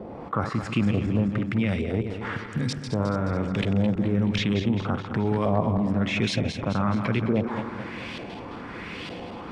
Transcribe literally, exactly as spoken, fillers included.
klasickým režimem pípni a jeď. Z Brně, kdy jenom přivezím kartu a o nic dalšího se nestarám. Tady bude